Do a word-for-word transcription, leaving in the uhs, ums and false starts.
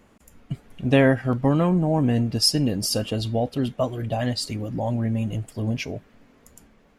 Their Hiberno-Norman descendants such as Walter's Butler dynasty would long remain influential.